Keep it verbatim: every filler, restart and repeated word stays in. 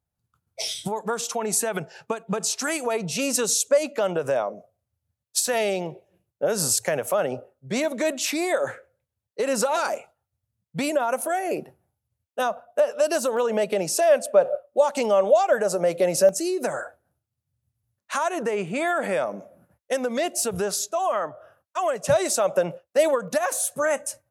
Verse twenty-seven, but, but straightway Jesus spake unto them, saying, this is kind of funny, be of good cheer. It is I. Be not afraid. Now, that, that doesn't really make any sense, but walking on water doesn't make any sense either. How did they hear him in the midst of this storm? I want to tell you something. They were desperate.